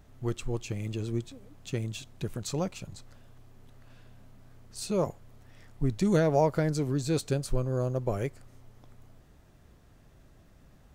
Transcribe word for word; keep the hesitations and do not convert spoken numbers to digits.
which will change as we change different selections. So we do have all kinds of resistance when we're on a bike.